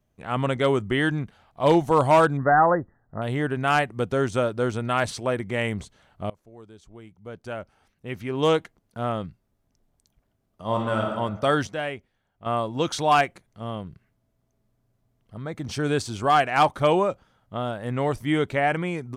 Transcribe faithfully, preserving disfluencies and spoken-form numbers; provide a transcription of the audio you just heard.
I'm going to go with Bearden over Hardin Valley uh, here tonight, but there's a, there's a nice slate of games uh, for this week. But uh, if you look um, on uh, on Thursday, uh, looks like um, I'm making sure this is right. Alcoa uh, and Northview Academy